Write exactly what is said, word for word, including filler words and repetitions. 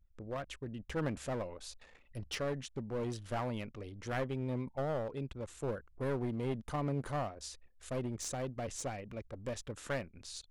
The watch were determined fellows, and charged the boys valiantly, driving them all into the fort, where we made common cause, fighting side by side like the best of friends.